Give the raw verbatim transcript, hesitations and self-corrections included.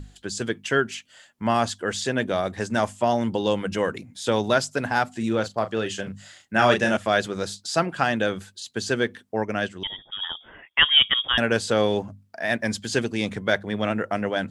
specific church, mosque, or synagogue has now fallen below majority. So less than half the U S population now identifies with a, some kind of specific organized religion. Canada, so and, and specifically in Quebec, and we went under underwent